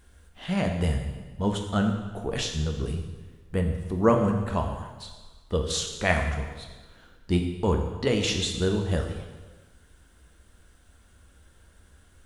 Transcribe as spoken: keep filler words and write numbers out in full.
had then most unquestionably been throwing cards. The scoundrels! The audacious little hellion!